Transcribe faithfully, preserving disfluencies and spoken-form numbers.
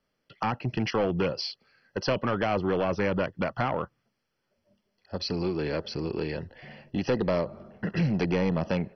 I can control this. It's helping our guys realize they have that, that power. Absolutely, absolutely. And you think about the game, I think